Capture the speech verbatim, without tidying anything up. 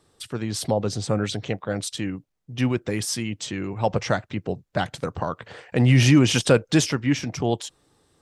for these small business owners and campgrounds to do what they see to help attract people back to their park and use you as just a distribution tool to